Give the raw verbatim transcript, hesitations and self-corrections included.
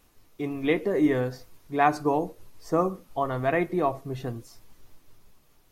In later years, "Glasgow" served on a variety of missions.